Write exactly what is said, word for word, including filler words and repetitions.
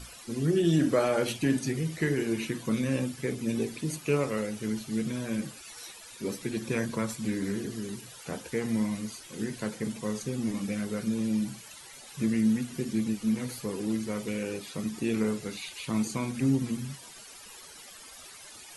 Oui, bah, je te dirais que je connais très bien les pièces car euh, je me souvenais lorsque j'étais en classe de quatrième, euh, oui, quatrième, troisième, dans les années deux mille huit et deux mille neuf, où ils avaient chanté leur chanson Doom.